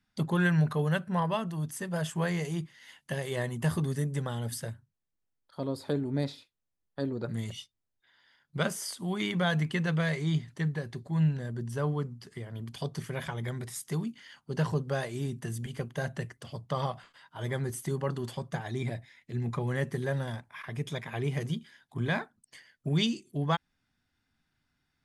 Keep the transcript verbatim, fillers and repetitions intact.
تحط كل المكونات مع بعض وتسيبها شوية ايه، تا- يعني تاخد وتدي مع نفسها. خلاص حلو ماشي. حلو ده. ماشي. بس وبعد كده بقى ايه، تبدأ تكون بتزود، يعني بتحط الفراخ على جنب تستوي، وتاخد بقى ايه التسبيكة بتاعتك تحطها على جنب تستوي برضو، وتحط عليها المكونات اللي انا حكيت لك عليها دي كلها. و- وبعد